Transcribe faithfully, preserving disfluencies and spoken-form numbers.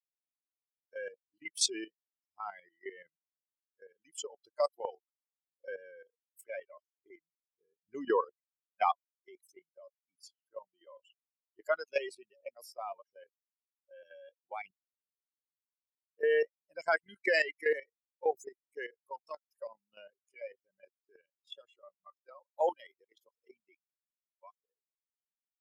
uh, liep ze haar uh, uh, liep ze op de catwalk uh, vrijdag in uh, New York. Nou, ik vind dat iets grandioos. Je kan het lezen in de Engelstalige uh, Wine. Uh, en dan ga ik nu kijken of ik uh, contact kan uh, krijgen met uh, Sasha Magdel. Oh nee, er is nog één ding. Wacht even.